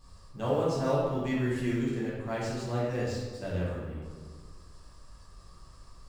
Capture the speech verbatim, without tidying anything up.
No one's help will be refused in a crisis like this, said Everly.